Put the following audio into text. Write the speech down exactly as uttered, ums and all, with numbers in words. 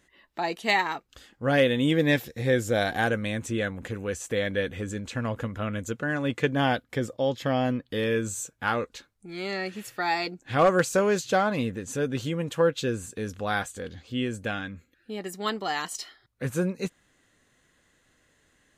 by Cap. Right, and even if his uh, adamantium could withstand it, his internal components apparently could not, because Ultron is out. Yeah, he's fried. However, so is Johnny. So the Human Torch is, is blasted. He is done. He had his one blast. It's an... It's